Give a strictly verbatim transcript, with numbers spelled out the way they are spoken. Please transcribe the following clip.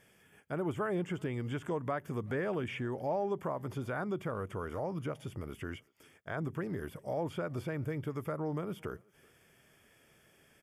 And it was very interesting, and just going back to the bail issue, all the provinces and the territories, all the justice ministers and the premiers all said the same thing to the federal minister.